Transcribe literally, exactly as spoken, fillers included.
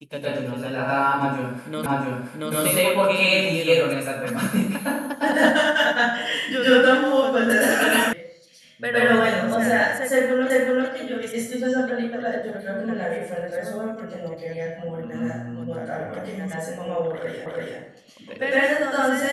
Y Cacho no se la daba mayor. No, mayor. no, no sé, sé por qué eligieron esa temática. yo, yo tampoco. Pero, Pero bueno, o sea, según, según lo que yo vi, es que esa película, yo creo que no la vi fuera de resumen porque no quería como nada, como porque me hace como aburrida. Pero entonces,